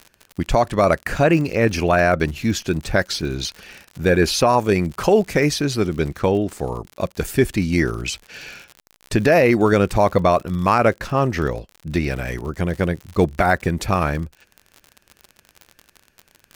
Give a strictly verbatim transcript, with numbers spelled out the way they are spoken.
We talked about a cutting-edge lab in Houston, Texas, that is solving cold cases that have been cold for up to fifty years. Today, we're going to talk about mitochondrial D N A. We're going to, going to go back in time.